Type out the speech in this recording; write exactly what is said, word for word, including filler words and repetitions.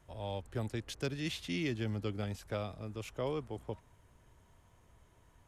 O piąta czterdzieści jedziemy do Gdańska do szkoły, bo chłop